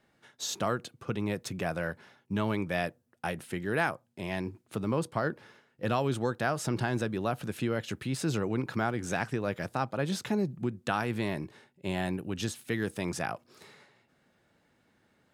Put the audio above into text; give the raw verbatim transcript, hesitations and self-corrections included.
start putting it together, knowing that I'd figure it out. And for the most part, it always worked out. Sometimes I'd be left with a few extra pieces or it wouldn't come out exactly like I thought, but I just kind of would dive in and would just figure things out.